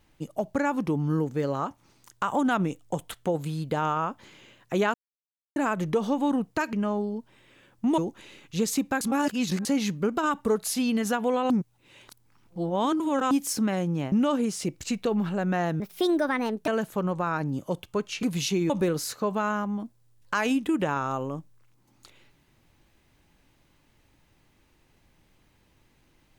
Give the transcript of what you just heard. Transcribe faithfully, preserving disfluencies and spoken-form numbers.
mi opravdu mluvila a ona mi odpovídá a já rád do hovoru tak nou, moju, že si pak zmáří, že jseš blbá, proč si ji nezavolala. On volal, nicméně nohy si při tomhle mém fingovaném telefonování odpočím, vžiju, mobil schovám a jdu dál.